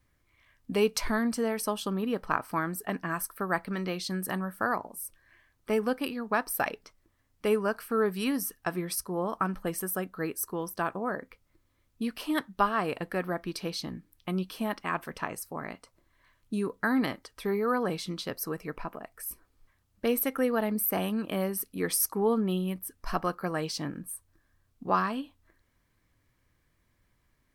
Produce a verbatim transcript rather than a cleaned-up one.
They turn to their social media platforms and ask for recommendations and referrals. They look at your website. They look for reviews of your school on places like great schools dot org. You can't buy a good reputation, and you can't advertise for it. You earn it through your relationships with your publics. Basically, what I'm saying is your school needs public relations. Why?